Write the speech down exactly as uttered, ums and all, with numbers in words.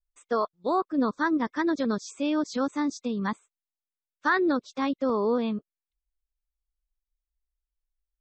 と、多くのファンが彼女の姿勢を称賛しています。ファンの期待と応援。